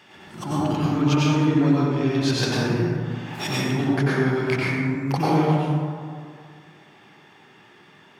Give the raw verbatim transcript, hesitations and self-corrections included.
Quand moi j'ai eu le mois de mai de cette année, et donc euh, avec une couleur